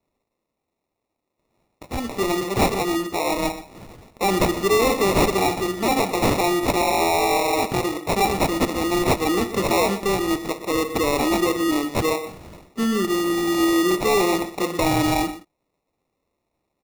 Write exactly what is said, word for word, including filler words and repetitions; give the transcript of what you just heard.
Funzioni regolamentare. Ambiguose automaticamente abbastanza corruzione, semplicemente con molto tempo e molto accorrezione, una via di mezzo. Quindi mi trovo molto bene.